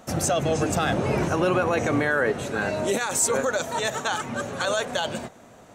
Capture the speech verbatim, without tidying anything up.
himself over time. A little bit like a marriage then. Yeah, sort of, yeah. I like that.